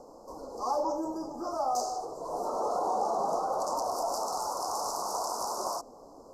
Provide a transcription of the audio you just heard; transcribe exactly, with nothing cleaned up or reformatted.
Ay bugünlük bu kadar.